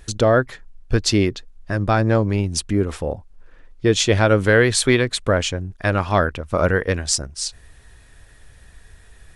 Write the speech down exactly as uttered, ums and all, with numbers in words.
dark, petite, and by no means beautiful, yet she had a very sweet expression and a heart of utter innocence.